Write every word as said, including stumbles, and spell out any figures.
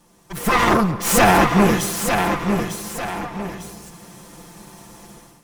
Profound sadness, sadness, sadness.